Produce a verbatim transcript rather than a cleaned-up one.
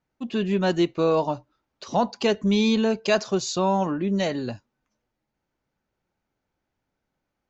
Route du Mas des Ports, trente-quatre mille quatre cents Lunel